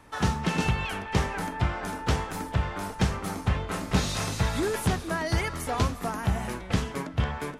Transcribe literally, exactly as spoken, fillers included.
You set my lips on fire.